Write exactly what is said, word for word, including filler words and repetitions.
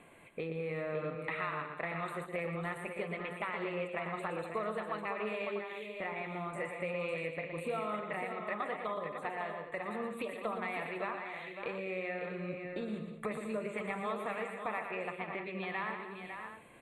Eh, ajá, traemos este, una sección de metales, traemos a los coros de Juan Gabriel, traemos este, percusión, traemos, traemos de todo, o sea, tenemos un fiestón ahí arriba, eh, y pues lo diseñamos, ¿sabes?, para que la gente viniera